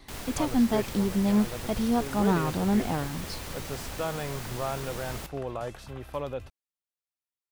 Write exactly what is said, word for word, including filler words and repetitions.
It happened that evening that he had gone out on an errand. It's a stunning run, around four lakes, and you follow that